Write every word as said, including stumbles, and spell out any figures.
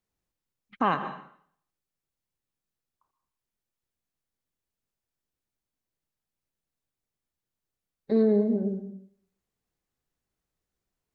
ค่ะอืม